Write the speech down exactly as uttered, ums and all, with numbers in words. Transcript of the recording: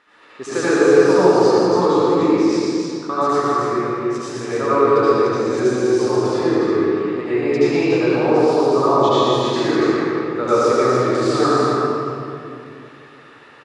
It says that the soul of peace, consequently, since they know that the existence of soul materially, they maintain that all soul knowledge is material, thus against discernment.